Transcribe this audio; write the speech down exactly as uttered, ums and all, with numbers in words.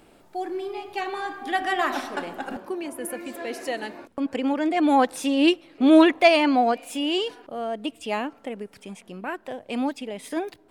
Por mine cheamă Drăgălașule. Cum este să fiți pe scenă? În primul rând emoții, multe emoții. Dicția trebuie puțin schimbată, emoțiile sunt,